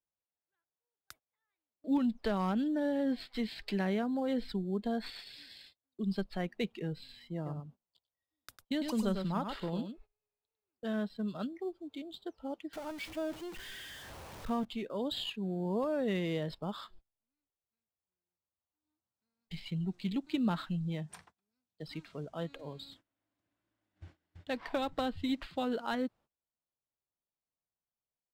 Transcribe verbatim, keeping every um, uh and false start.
Und dann äh, ist es gleich einmal so, dass unser Zeug weg ist. Ja. ja. Hier, Hier ist unser, unser Smartphone. Da sind Anrufen, Dienste, Party veranstalten, Party Ausschau. Er ist wach. Bisschen Lucky-Lucky machen hier. Der sieht voll alt aus. Der Körper sieht voll alt.